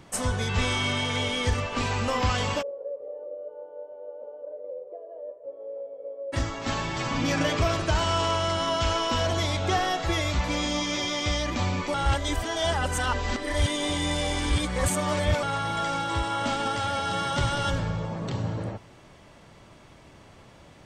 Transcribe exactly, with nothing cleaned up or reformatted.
Ni recordar, ni que fingir, ni fleața, rite soleil.